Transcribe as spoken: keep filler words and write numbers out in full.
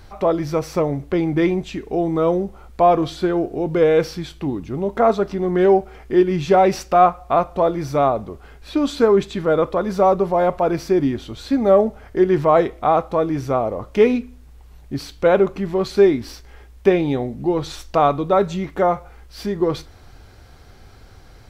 atualização pendente ou não para o seu O B S Studio. No caso aqui no meu, ele já está atualizado. Se o seu estiver atualizado, vai aparecer isso. Se não, ele vai atualizar, ok? Espero que vocês tenham gostado da dica. Se gostaram,